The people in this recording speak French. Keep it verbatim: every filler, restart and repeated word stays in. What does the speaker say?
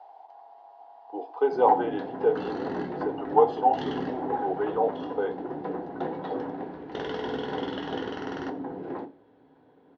Pour préserver les vitamines, cette boisson se trouve au rayon frais.